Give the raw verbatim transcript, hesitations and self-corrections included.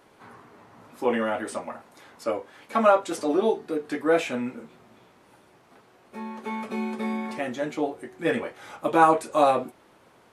floating around here somewhere. So coming up, just a little digression, tangential, anyway, about um,